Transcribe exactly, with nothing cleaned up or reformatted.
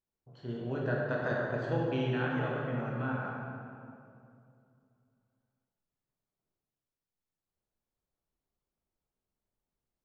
โอเคโอ้ยแต่แต่แต่แต่โชคดีนะที่เราไม่เป็นอะไรมากอ่ะ